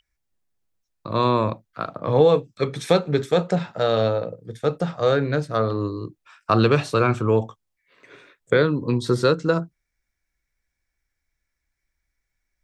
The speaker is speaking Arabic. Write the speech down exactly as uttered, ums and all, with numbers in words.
اه هو بتفت... بتفتح آه بتفتح آه الناس على ال... على اللي بيحصل يعني في الواقع. فاهم المسلسلات لا.